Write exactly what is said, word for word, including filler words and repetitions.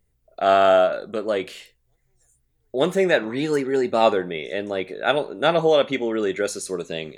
Uh, but like, one thing that really, really bothered me, and like, I don't, not a whole lot of people really address this sort of thing,